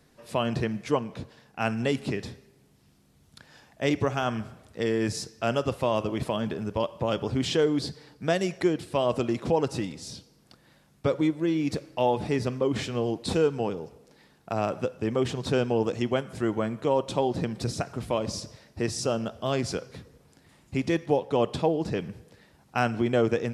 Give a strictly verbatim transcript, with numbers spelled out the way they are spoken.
find him drunk and naked. Abraham is another father we find in the Bible who shows many good fatherly qualities, but we read of his emotional turmoil, uh, the, the emotional turmoil that he went through when God told him to sacrifice his son Isaac. He did what God told him, and we know that in